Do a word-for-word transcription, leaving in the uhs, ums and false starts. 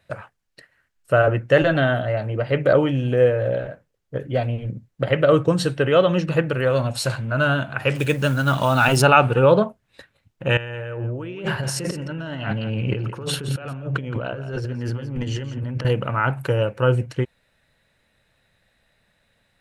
صح. فبالتالي انا يعني بحب قوي ال يعني بحب قوي كونسبت الرياضه، مش بحب الرياضه نفسها. ان انا احب جدا ان انا اه انا عايز العب رياضه. آه وحسيت ان انا يعني الكروسفيت فعلا ممكن يبقى ألذذ بالنسبه لي من الجيم، ان انت هيبقى معاك برايفت